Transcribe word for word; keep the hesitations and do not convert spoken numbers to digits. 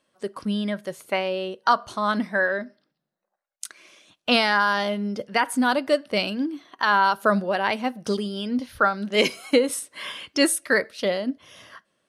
the Queen of the Fae upon her. And that's not a good thing, uh, from what I have gleaned from this description.